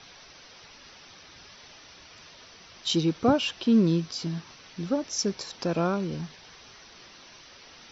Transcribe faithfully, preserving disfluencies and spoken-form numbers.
черепашки ниндзя двадцать вторая